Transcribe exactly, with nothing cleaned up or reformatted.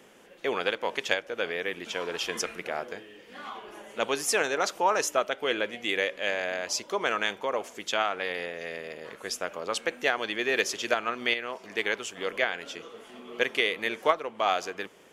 è una delle poche certe ad avere il liceo delle scienze applicate. La posizione della scuola è stata quella di dire, eh, siccome non è ancora ufficiale questa cosa, aspettiamo di vedere se ci danno almeno il decreto sugli organici, perché nel quadro base del